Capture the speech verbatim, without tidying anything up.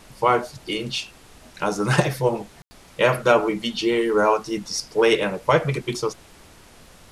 five inch as an iPhone F W B J Reality display and a five megapixel